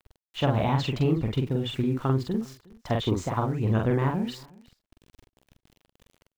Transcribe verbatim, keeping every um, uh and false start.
Shall I ascertain particulars for you, Constance, touching salary and other matters?